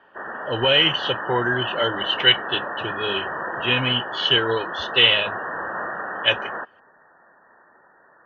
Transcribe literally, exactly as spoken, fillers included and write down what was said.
Away supporters are restricted to the Jimmy Cyril stand at the